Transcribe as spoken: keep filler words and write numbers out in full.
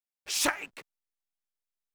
Shake!